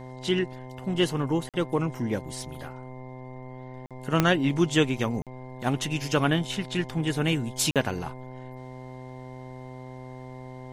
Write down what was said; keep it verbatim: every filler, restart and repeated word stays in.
질 통제선으로 세력권을 분리하고 있습니다. 그러나 일부 지역의 경우 양측이 주장하는 실질 통제선의 위치가 달라